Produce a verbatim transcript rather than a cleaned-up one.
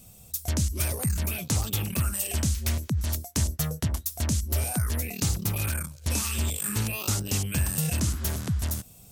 Where is my fucking money? Where is my fucking money, man?